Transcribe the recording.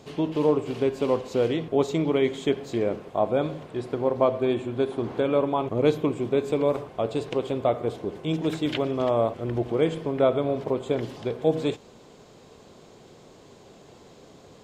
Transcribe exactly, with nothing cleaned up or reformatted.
tuturor județelor țării. O singură excepție avem, este vorba de județul Teleorman. În restul județelor acest procent a crescut, inclusiv în, în București, unde avem un procent de optzeci.